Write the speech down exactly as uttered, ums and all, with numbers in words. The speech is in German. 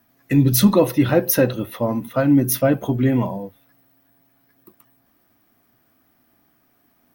In Bezug auf die Halbzeitreform fallen mir zwei Probleme auf.